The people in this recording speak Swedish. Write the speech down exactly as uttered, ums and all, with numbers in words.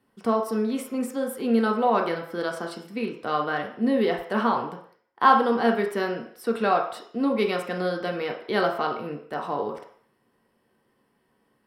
Resultat som gissningsvis ingen av lagen firar särskilt vilt över nu i efterhand. Även om Everton såklart nog är ganska nöjda med i alla fall inte ha åkt